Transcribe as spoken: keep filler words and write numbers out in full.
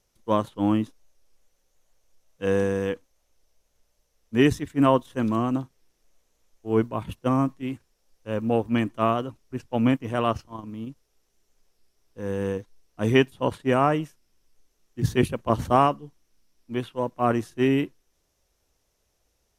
situações. É, nesse final de semana foi bastante é, movimentada, principalmente em relação a mim. É, as redes sociais, de sexta passado, começou a aparecer